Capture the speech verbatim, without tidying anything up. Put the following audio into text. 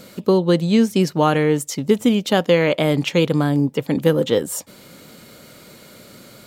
People would use these waters to visit each other and trade among different villages.